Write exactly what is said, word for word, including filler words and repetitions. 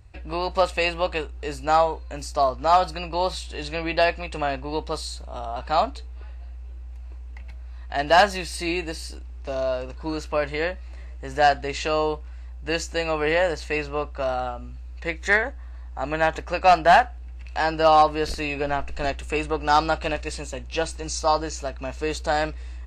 Google Plus Facebook is, is now installed. Now it's gonna go. It's gonna redirect me to my Google Plus uh, account. And as you see, this the the coolest part here is that they show this thing over here, this Facebook um, picture. I'm gonna have to click on that, and then obviously you're gonna have to connect to Facebook. Now I'm not connected since I just installed this, like my first time